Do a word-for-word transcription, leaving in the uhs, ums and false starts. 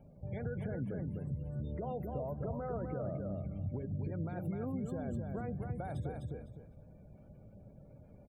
Entertainment. Golf Talk America with Tim Matthews and Frank Bassett.